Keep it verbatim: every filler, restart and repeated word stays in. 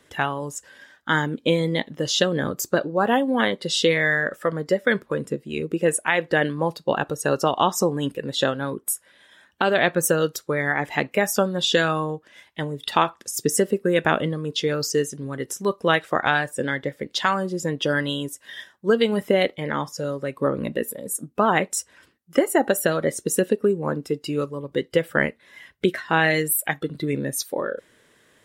details um, in the show notes. But what I wanted to share from a different point of view, because I've done multiple episodes, I'll also link in the show notes, other episodes where I've had guests on the show and we've talked specifically about endometriosis and what it's looked like for us and our different challenges and journeys living with it and also like growing a business. But this episode, I specifically wanted to do a little bit different because I've been doing this for